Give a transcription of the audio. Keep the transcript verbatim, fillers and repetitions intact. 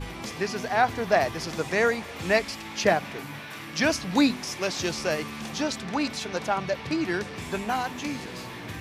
This is after that. This is the very next chapter. Just weeks, let's just say, just weeks from the time that Peter denied Jesus.